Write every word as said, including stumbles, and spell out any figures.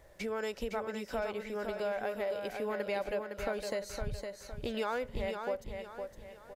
If you want to keep up with your code, if you want to go, okay, if you want to be able to process in your own head what